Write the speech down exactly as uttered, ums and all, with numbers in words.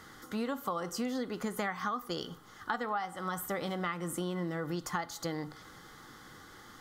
beautiful, it's usually because they're healthy. Otherwise, unless they're in a magazine and they're retouched and